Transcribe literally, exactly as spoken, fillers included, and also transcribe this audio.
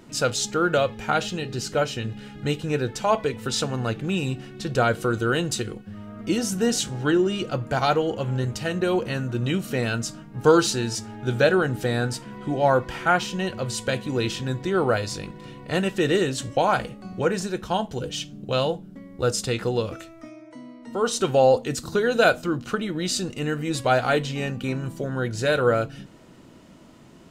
have stirred up passionate discussion, making it a topic for someone like me to dive further into. Is this really a battle of Nintendo and the new fans versus the veteran fans who are passionate of speculation and theorizing? And if it is, why? What does it accomplish? Well, let's take a look. First of all, it's clear that through pretty recent interviews by I G N, Game Informer, et cetera,